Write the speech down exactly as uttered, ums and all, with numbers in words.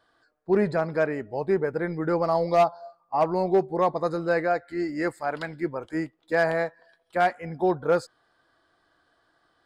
पूरी जानकारी, बहुत ही बेहतरीन वीडियो बनाऊंगा, आप लोगों को पूरा पता चल जाएगा कि ये फायरमैन की भर्ती क्या है, क्या इनको ड्रेस